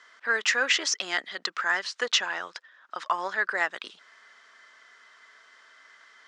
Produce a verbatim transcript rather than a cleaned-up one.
Her atrocious aunt had deprived the child of all her gravity.